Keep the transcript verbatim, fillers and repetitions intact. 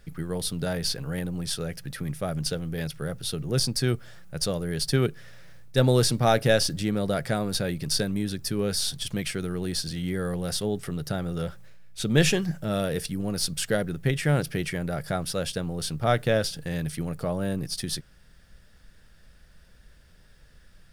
We roll some dice and randomly select between five and seven bands per episode to listen to. That's all there is to it. demolistenpodcast at gmail dot com is how you can send music to us. Just make sure the release is a year or less old from the time of the submission. Uh, if you want to subscribe to the Patreon, it's patreon dot com slash demolistenpodcast. And if you want to call in, it's two six